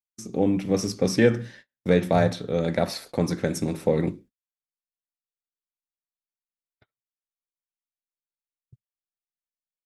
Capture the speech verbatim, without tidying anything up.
und was ist passiert? Weltweit äh, gab es Konsequenzen und Folgen.